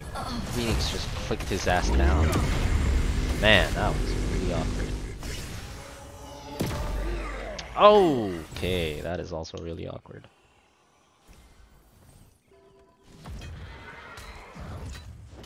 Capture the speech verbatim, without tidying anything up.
Phoenix just clicked his ass down. Man, that was really awkward. Oh, okay, that is also really awkward.